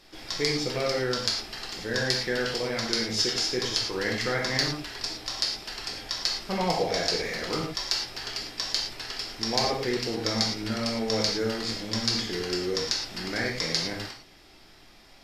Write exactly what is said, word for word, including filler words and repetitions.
Feeding some butter very carefully. I'm doing six stitches per inch right now. I'm awful happy to have her. A lot of people don't know what goes into making